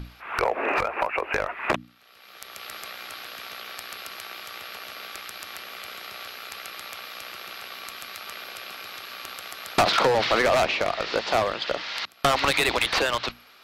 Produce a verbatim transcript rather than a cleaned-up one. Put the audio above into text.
Golf, uh, Marshall Sierra. That's cool. Have you got that shot of the tower and stuff? I'm gonna get it when you turn onto